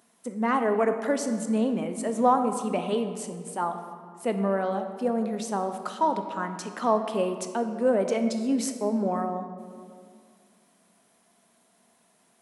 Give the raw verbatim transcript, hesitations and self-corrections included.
It doesn't matter what a person's name is as long as he behaves himself, said Marilla, feeling herself called upon to cultivate a good and useful moral.